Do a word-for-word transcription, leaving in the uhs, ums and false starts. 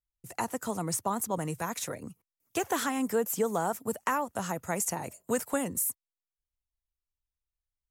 with ethical and responsible manufacturing. Get the high-end goods you'll love without the high price tag with Quince.